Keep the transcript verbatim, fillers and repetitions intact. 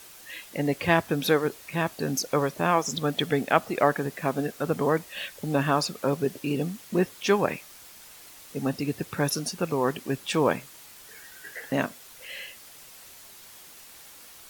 And the captains over, captains over thousands went to bring up the ark of the covenant of the Lord from the house of Obed-Edom with joy. They went to get the presence of the Lord with joy. Now,